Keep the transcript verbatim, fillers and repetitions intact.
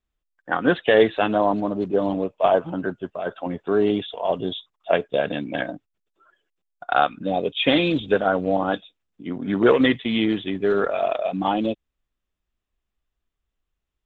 Now in this case, I know I'm going to be dealing with five hundred through five twenty-three, so I'll just type that in there. Um, now the change that I want, you, you will need to use either uh, a minus